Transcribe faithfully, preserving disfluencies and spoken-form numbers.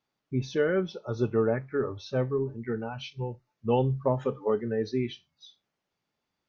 He serves as a director of several international non-profit organizations.